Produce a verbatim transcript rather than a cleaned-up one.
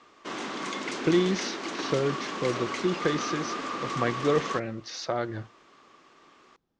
Please search for The Two Faces of My Girlfriend saga.